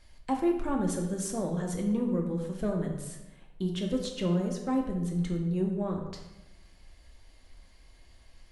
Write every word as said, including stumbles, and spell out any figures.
Every promise of the soul has innumerable fulfillments. Each of its joys ripens into a new want.